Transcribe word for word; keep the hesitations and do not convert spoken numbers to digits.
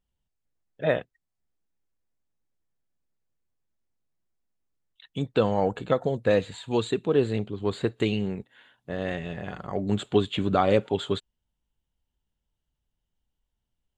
É, então, ó, o que que acontece? Se você, por exemplo, você tem é, algum dispositivo da Apple, se você